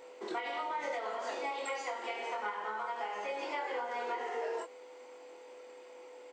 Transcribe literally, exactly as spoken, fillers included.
マリモまででお越しになりましたお客様、まもなく斡旋時間でございます。